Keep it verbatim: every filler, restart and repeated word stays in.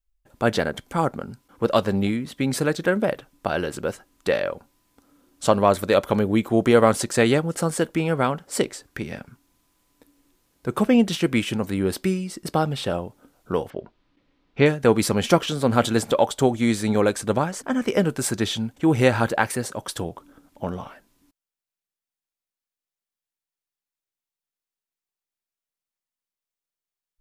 by Janet Proudman, with other news being selected and read by Elizabeth Dale. Sunrise for the upcoming week will be around six a m with sunset being around six p m The copying and distribution of the U S Bs is by Michelle Lawful. Here, there will be some instructions on how to listen to Oxtalk using your Alexa device, and at the end of this edition, you will hear how to access Oxtalk online.